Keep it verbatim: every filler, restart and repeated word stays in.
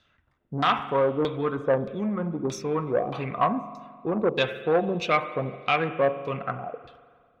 Nachfolger wurde sein unmündiger Sohn Joachim Amf unter der Vormundschaft von Aribert von Anhalt.